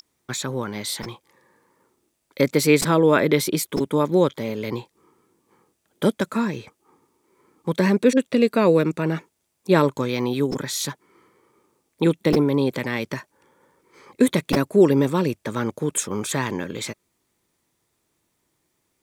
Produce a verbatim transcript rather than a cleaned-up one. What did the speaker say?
huoneessani. Ette siis halua edes istuutua vuoteelleni. Totta kai. Mutta hän pysytteli kauempana, jalkojeni juuressa. Juttelimme niitä näitä. Yhtäkkiä kuulimme valittavan kutsun säännölliset.